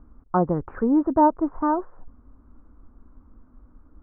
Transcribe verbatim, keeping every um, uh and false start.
Are there trees about this house?